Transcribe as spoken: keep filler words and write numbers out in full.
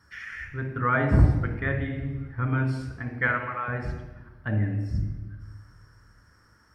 with rice, spaghetti, hummus, and caramelized onions.